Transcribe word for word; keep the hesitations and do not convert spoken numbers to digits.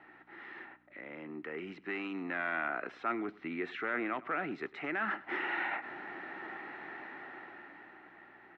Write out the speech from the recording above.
And uh, he's been uh, sung with the Australian Opera. He's a tenor.